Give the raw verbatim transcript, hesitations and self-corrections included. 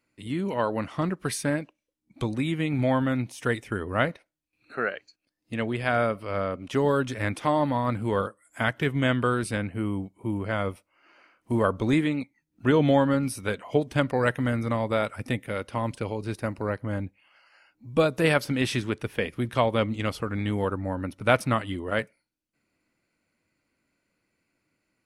you are one hundred percent believing Mormon straight through, right? Correct. You know, we have um, George and Tom on who are active members and who who have who are believing real Mormons that hold temporal recommends and all that. I think uh, Tom still holds his temporal recommend, but they have some issues with the faith. We'd call them, you know, sort of New Order Mormons, but that's not you, right?